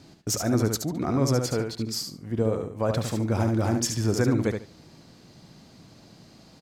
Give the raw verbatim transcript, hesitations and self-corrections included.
ist einerseits gut und andererseits halt wieder weiter vom geheimen Geheimziel dieser Sendung weg.